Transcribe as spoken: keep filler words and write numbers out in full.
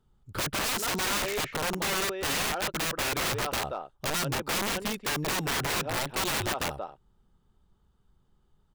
ઘટનામાં શ્રદ્ધાળુઓએ કાળા કપડાં પહેર્યા હતા અને મુખમાંથી તેમના મોઢા ઢાંકેલા હતા.